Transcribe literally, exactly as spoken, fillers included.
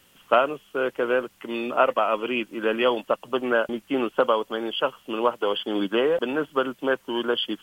فارس كذلك من أربعة أبريل إلى اليوم تقبلنا مئتين وسبعة وثمانين شخص من واحد وعشرين ولاية. بالنسبة للثلاث ولا شيء